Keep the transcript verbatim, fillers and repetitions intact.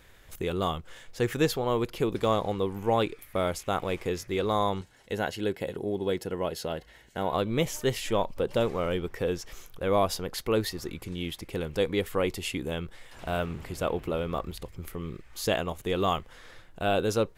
for the alarm. So for this one, I would kill the guy on the right first, that way, because the alarm is actually located all the way to the right side. Now, I missed this shot, but don't worry, because there are some explosives that you can use to kill him. Don't be afraid to shoot them, because um, that will blow him up and stop him from setting off the alarm. Uh, there's a